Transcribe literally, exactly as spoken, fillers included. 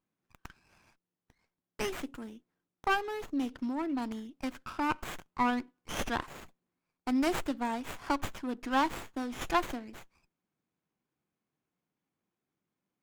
Basically, farmers make more money if crops aren't stressed, and this device helps to address those stressors